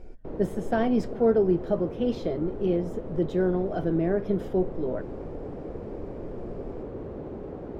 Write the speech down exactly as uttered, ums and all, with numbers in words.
The Society's quarterly publication is the Journal of American Folklore.